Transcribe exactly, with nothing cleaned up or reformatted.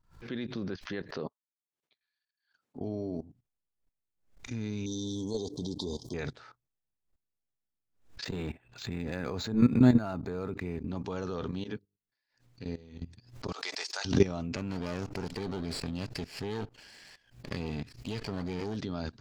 Espíritu despierto. Uh, y ver espíritu despierto. Sí, sí, eh, o sea, no hay nada peor que no poder dormir eh, porque te estás levantando cada vez por tres porque soñaste feo. Eh, y es como que de última, después